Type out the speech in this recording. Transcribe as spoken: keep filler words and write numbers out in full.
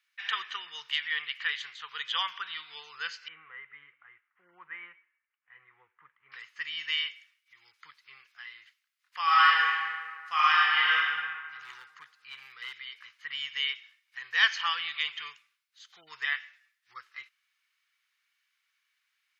total will give you indication. So for example, you will list in maybe a four there, and you will put in a three there, you will put in a five, five here, and you will put in maybe a three there, and that's how you're going to score that with a